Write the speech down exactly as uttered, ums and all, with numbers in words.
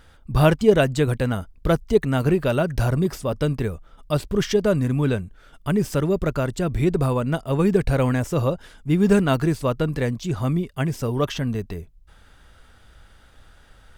भारतीय राज्यघटना प्रत्येक नागरिकाला धार्मिक स्वातंत्र्य, अस्पृश्यता निर्मूलन आणि सर्व प्रकारच्या भेदभावांना अवैध ठरवण्यासह विविध नागरी स्वातंत्र्यांची हमी आणि संरक्षण देते.